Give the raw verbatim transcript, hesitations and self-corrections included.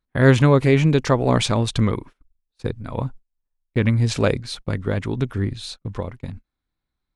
"There's no occasion to trouble ourselves to move," said Noah, getting his legs by gradual degrees abroad again.